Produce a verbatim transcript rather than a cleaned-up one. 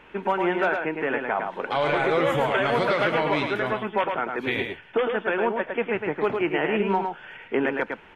imponiendo a la gente del campo. Ahora, Adolfo, nosotros hemos visto... Una cosa importante, sí. Todo se pregunta qué festejó el kirchnerismo en la